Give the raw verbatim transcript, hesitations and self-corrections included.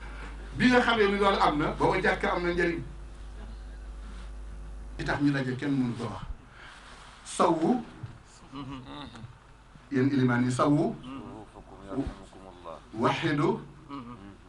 bi nga xamee ni loolu am na booba jàkk am na njëriñ li tax ñu daje kenn mënu ko wax sawwu yéen ilimaan yi sawwu waxidu